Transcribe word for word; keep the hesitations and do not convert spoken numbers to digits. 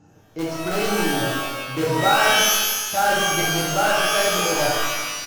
explaining the bad side, the bad side of